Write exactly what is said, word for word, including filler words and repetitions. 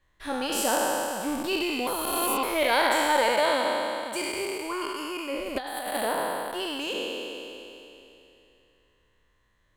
ਹਮੇਸ਼ਾ ਜੋਗੀ ਦੀ ਮੌਤ ਜਿੱਥੇ ਰਾਹ ਜਹਾ ਰਹਿੰਦਾ, ਜਿੱਥੇ ਕੋਈ ਇਹ ਨਹੀਂ ਦੱਸ ਸਕਦਾ ਕਿ ਮੀਂਹ